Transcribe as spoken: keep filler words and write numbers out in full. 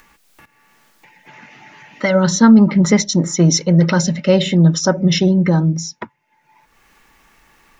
There are some inconsistencies in the classification of submachine guns.